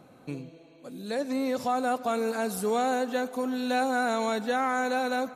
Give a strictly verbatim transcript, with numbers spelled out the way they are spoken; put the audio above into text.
والذي خلق الأزواج كلها وجعل لكم